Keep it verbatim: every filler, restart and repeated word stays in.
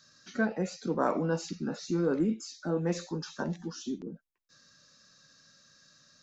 El que busca és trobar una assignació de dits el més constant possible.